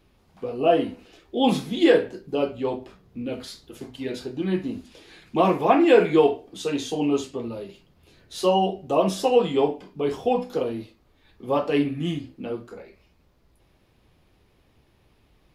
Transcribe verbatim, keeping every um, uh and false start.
bely. Ons weet dat Job niks verkeers gedoen het nie. Maar wanneer Job sy sondes bely, sal, dan sal Job by God kry wat hy nie nou kry.